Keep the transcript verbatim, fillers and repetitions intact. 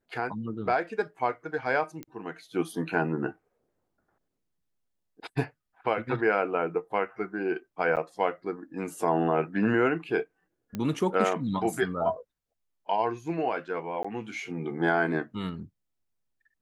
Kend, belki de farklı bir hayat mı kurmak istiyorsun kendine? Farklı bir yerlerde, farklı bir hayat, farklı bir insanlar. Bilmiyorum ki. Bunu çok düşündüm ee, bu aslında. Bu bir arzu mu acaba? Onu düşündüm yani. Hmm.